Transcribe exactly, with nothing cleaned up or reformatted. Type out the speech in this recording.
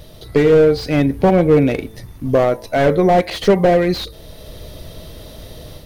pears and pomegranate, but I would like strawberries